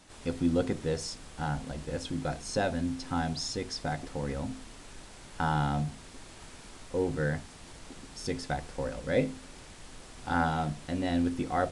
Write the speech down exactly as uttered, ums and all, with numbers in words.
if we look at this uh, like this, we've got seven times six factorial um, over six factorial, right? Um, and then with the R